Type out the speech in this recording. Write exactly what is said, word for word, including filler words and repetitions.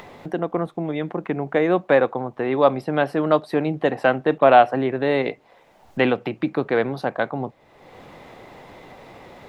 No conozco muy bien porque nunca he ido, pero como te digo, a mí se me hace una opción interesante para salir de, de lo típico que vemos acá como...